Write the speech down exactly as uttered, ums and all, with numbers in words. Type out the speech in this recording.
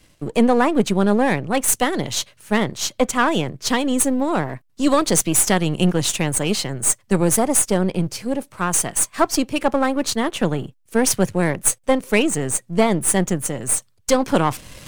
in the language you want to learn, like Spanish, French, Italian, Chinese, and more. You won't just be studying English translations. The Rosetta Stone intuitive process helps you pick up a language naturally, first with words, then phrases, then sentences. Don't put off